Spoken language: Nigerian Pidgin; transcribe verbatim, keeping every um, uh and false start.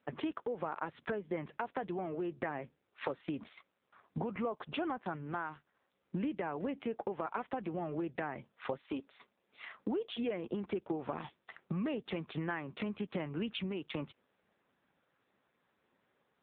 take over as president after the one wey die for seats. Goodluck Jonathan na leader wey take over after the one wey die for seats. Which year in take over? May twenty-ninth, twenty ten reach May twentieth.